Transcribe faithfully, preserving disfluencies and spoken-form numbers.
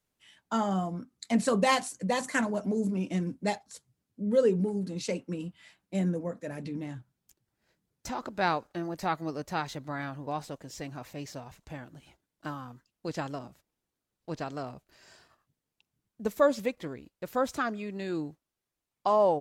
Um, and so that's that's kind of what moved me, and that's really moved and shaped me in the work that I do now. Talk about, and we're talking with LaTosha Brown, who also can sing her face off, apparently, um, which I love, which I love. The first victory, the first time you knew, oh,